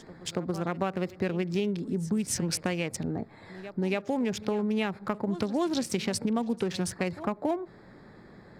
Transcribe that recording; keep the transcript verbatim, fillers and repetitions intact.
чтобы зарабатывать первые деньги и быть самостоятельной. Но я помню, что у меня в каком-то возрасте, сейчас не могу точно сказать в каком,